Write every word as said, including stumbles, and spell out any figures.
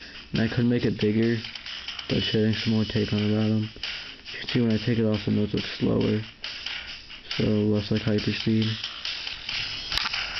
And I could make it bigger by shedding some more tape on the bottom. You can see when I take it off, the notes look slower, so less like hyperspeed.